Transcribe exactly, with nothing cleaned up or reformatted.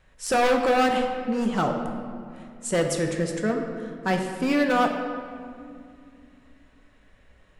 So God me help, said Sir Tristram, I fear not